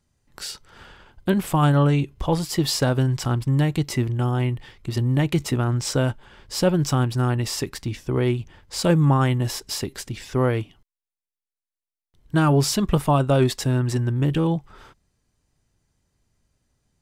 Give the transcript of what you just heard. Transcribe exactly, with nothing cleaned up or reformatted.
And finally, positive seven times negative nine gives a negative answer. seven times nine is sixty-three, so minus sixty-three. Now we'll simplify those terms in the middle.